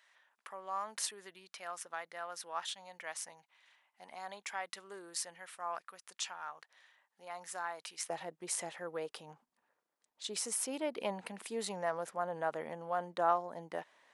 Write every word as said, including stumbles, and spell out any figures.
prolonged through the details of Idella's washing and dressing, and Annie tried to lose, in her frolic with the child, the anxieties that had beset her waking. She succeeded in confusing them with one another in one dull and